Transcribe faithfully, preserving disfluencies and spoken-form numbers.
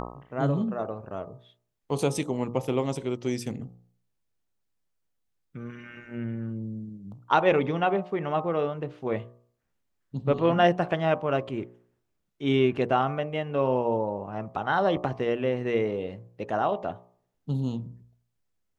Raros, Ujú. raros, raros. O sea, así como el pastelón ese que te estoy diciendo. Mm, A ver, yo una vez fui, no me acuerdo de dónde fue. Fue por una Ujú. de estas cañas de por aquí. Y que estaban vendiendo empanadas y pasteles de, de caraota. Ujú.